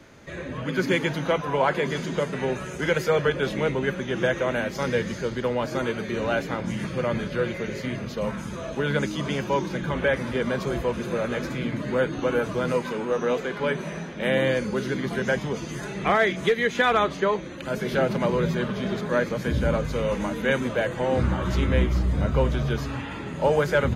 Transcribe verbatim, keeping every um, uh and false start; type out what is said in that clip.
We just can't get too comfortable. I can't get too comfortable. We're going to celebrate this win, but we have to get back on that Sunday because we don't want Sunday to be the last time we put on this jersey for the season. So we're just going to keep being focused and come back and get mentally focused for our next team, whether that's Glen Oaks or whoever else they play. And we're just going to get straight back to it. All right, give your shout-outs, Joe. I say shout-out to my Lord and Savior, Jesus Christ. I say shout-out to my family back home, my teammates, my coaches, just always having